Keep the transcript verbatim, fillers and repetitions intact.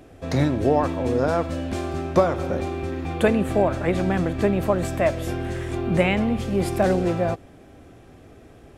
Can work over there perfect. twenty-four, I remember, twenty-four steps. Then he started with a